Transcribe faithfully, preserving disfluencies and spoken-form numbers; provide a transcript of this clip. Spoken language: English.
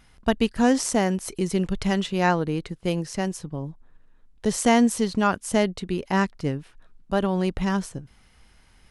But because sense is in potentiality to things sensible, the sense is not said to be active, but only passive.